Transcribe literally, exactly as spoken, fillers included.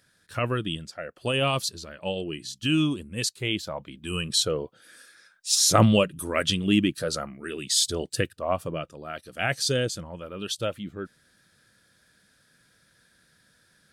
cover the entire playoffs, as I always do. In this case, I'll be doing so somewhat grudgingly because I'm really still ticked off about the lack of access and all that other stuff you've heard.